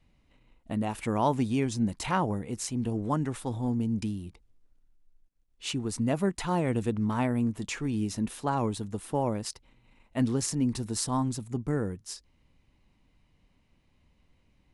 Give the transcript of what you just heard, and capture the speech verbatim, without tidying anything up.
And after all the years in the tower, it seemed a wonderful home indeed. She was never tired of admiring the trees and flowers of the forest and listening to the songs of the birds.